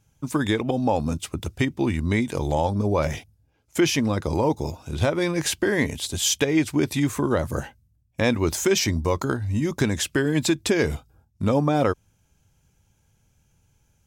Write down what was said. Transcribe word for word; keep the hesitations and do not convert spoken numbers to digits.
unforgettable moments with the people you meet along the way. Fishing like a local is having an experience that stays with you forever. And with Fishing Booker, you can experience it too, no matter